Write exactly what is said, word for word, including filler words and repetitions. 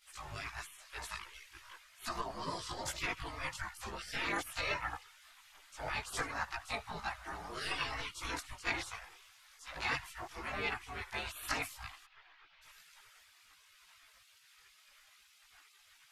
So like this is the, the little holes can't be measured, so it's a standard to make sure that the people that are living in transportation and actual community can be safely.